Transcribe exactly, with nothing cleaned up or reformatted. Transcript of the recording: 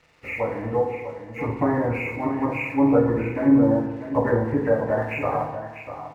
What angle? So the plan is, once, once, once I get this thing there, I'll be able to hit that backstop, backstop.